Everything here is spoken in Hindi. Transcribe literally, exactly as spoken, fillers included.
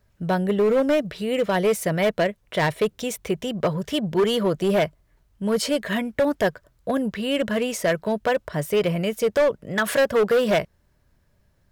बंगलुरु में भीड़ वाले समय पर ट्रैफिक की स्थिति बहुत ही बुरी होती है। मुझे घंटों तक उन भीड़ भरी सड़कों पर फंसे रहने से तो नफरत हो गई है।